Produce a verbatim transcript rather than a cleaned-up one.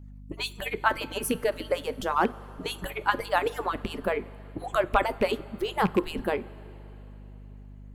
நீங்கள் அதை நேசிக்கவில்லை என்றால் நீங்கள் அதை அணிய மாட்டீர்கள். உங்கள் பணத்தை வீணாக்குவீர்கள்.